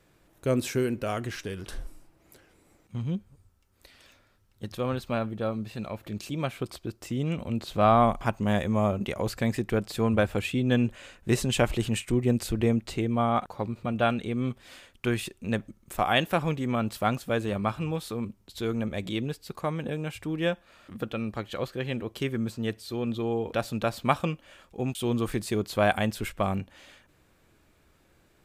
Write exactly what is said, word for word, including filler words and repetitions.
ganz schön dargestellt. Mhm. Jetzt wollen wir das mal wieder ein bisschen auf den Klimaschutz beziehen. Und zwar hat man ja immer die Ausgangssituation bei verschiedenen wissenschaftlichen Studien zu dem Thema, kommt man dann eben durch eine Vereinfachung, die man zwangsweise ja machen muss, um zu irgendeinem Ergebnis zu kommen in irgendeiner Studie, wird dann praktisch ausgerechnet, okay, wir müssen jetzt so und so das und das machen, um so und so viel C O zwei einzusparen.